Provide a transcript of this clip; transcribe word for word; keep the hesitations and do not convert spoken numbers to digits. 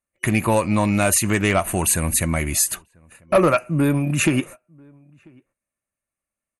tecnico non si vedeva, forse non si è mai visto. Allora, dicevi,